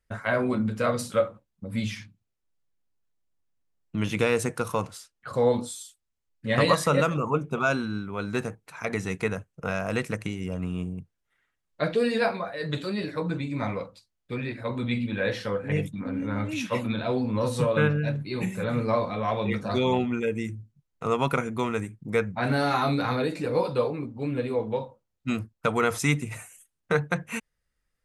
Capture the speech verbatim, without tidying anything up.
احاول بتاع بس لا، مفيش. مش جاية سكة خالص. خالص. يعني طب هي اصلا حاجات. لما قلت بقى لوالدتك حاجة زي كده آه، قالت لك ايه يعني؟ هتقول لي لا، ما- بتقول لي الحب بيجي مع الوقت، تقول لي الحب بيجي بالعشره والحاجات دي، ما ما فيش حب من اول نظره ولا مش عارف ايه والكلام اللي هو العبط بتاعكم ده. الجملة دي، انا بكره الجملة دي بجد. انا عم عملت لي عقده ام الجمله دي والله. مم. طب ونفسيتي؟